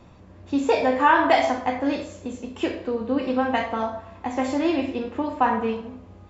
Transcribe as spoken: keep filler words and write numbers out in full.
He said the current batch of athletes is equipped to do even better especially with improved funding